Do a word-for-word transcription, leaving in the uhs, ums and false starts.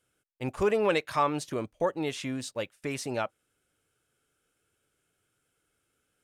including when it comes to important issues like facing up